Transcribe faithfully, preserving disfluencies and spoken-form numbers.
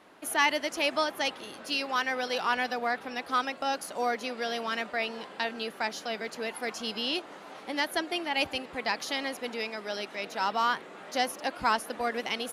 Side of the table, it's like, do you want to really honor the work from the comic books, or do you really want to bring a new fresh flavor to it for T V? And that's something that I think production has been doing a really great job on, just across the board with any